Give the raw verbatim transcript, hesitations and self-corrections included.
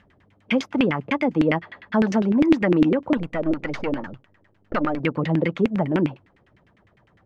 És triar cada dia els aliments de millor qualitat nutricional, com el iogurt enriquit Danone.